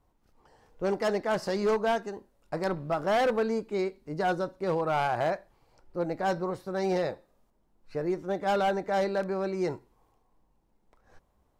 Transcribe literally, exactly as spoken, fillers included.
तो इनका निकाह सही होगा कि अगर बग़ैर वली के इजाज़त के हो रहा है तो निकाह दुरुस्त नहीं है। शरीयत ने कहा ला निकाह इल्ला बिवलियन।